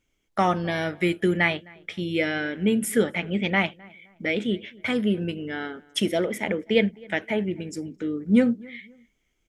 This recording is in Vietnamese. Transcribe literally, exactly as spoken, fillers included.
Còn ờ, về từ này thì ờ, nên sửa thành như thế này. Đấy thì thay vì mình ờ, chỉ ra lỗi sai đầu tiên và thay vì mình dùng từ nhưng